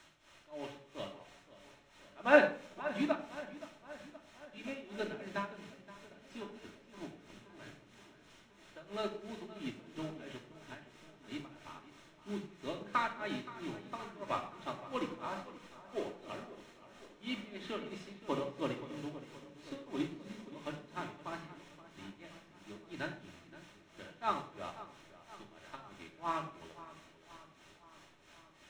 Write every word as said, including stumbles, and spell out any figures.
高声喝道：“咱们安局的，安局的，安局的，里面有个男人，就是出门。等了足足一分钟还是不开，没办法，顾则咔嚓一声用汤锅把上玻璃盘破而过，一片摄影机或者恶劣中中，身为自己和很差别发现里面有一男一女，这上去啊就把他们给抓住了。